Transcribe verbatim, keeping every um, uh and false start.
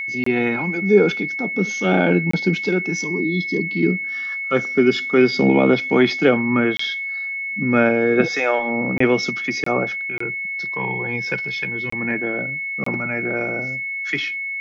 E é, oh meu Deus, o que é que está a passar? Nós temos de ter atenção a isto e aquilo. Claro que depois as coisas são levadas para o extremo, mas, mas assim, a um nível superficial, acho que tocou em certas cenas de uma maneira, de uma maneira fixe.